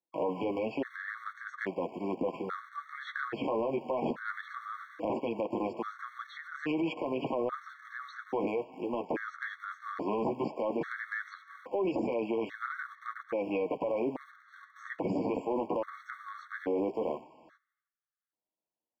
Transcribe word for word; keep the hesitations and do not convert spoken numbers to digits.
Obviamente, as candidaturas até o fim. Falando em parte, as candidaturas juridicamente falando, correr e manter as onze buscadas ou em sede ou T R E da Paraíba, se for no próximo eleitoral.